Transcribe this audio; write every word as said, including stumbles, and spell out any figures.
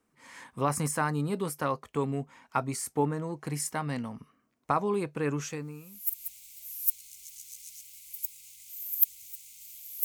Vlastne sa ani nedostal k tomu, aby spomenul Krista menom. Pavol je prerušený